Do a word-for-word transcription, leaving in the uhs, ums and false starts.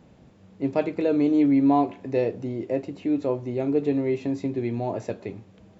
in particular many remarked that the attitudes of the younger generation seem to be more accepting